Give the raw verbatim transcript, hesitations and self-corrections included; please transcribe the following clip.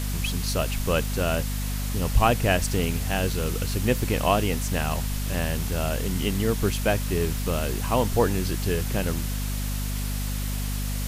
and such, but uh, you know, podcasting has a, a significant audience now. And uh, in, in your perspective, uh, how important is it to kind of